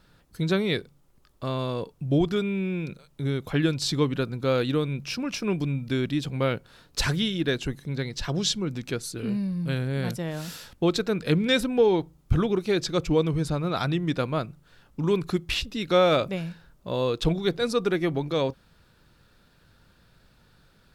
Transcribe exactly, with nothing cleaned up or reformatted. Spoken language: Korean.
굉장히 어, 모든 그 관련 직업이라든가 이런 춤을 추는 분들이 정말 자기 일에 저 굉장히 자부심을 느꼈어요. 음, 네. 맞아요. 뭐 어쨌든 엠넷은 뭐 별로 그렇게 제가 좋아하는 회사는 아닙니다만 물론 그 피디가 네. 어, 전국의 댄서들에게 뭔가